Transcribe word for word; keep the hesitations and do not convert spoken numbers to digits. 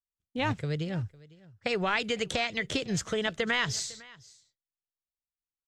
Yeah. Heck of a deal. Okay, why did the cat and her kittens clean up their mess?